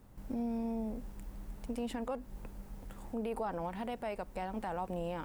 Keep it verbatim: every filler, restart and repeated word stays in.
อืมจริงๆฉันก็คงดีกว่าเนาะถ้าได้ไปกับแกตั้งแต่รอบนี้อ่ะ